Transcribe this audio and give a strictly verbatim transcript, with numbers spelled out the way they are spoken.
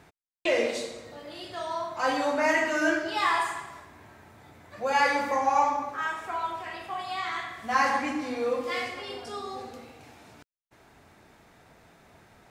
Benito. Are you American? Yes. Where are you from? I'm from California. Nice to meet you. Nice to meet you.